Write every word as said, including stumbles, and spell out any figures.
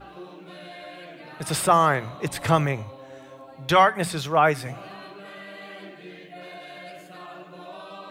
It's a sign. It's coming. Darkness is rising.